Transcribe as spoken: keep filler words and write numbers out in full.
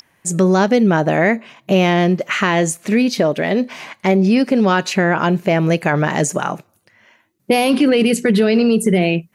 His beloved mother and has three children, and you can watch her on Family Karma as well. Thank you, ladies, for joining me today.